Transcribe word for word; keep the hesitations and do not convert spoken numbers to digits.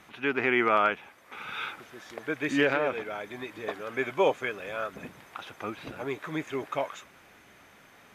to do the hilly ride. But this yeah. is hilly ride, isn't it, David? I mean, they're both hilly, aren't they? I suppose so. I mean, coming through Cox